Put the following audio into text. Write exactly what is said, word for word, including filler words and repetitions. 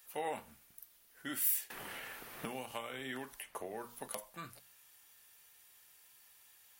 Få, huff, nå har jeg gjort kål på katten.